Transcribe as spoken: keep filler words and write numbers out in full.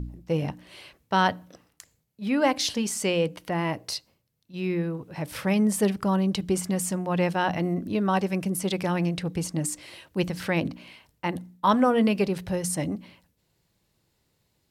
there. But you actually said that you have friends that have gone into business and whatever, and you might even consider going into a business with a friend. And I'm not a negative person,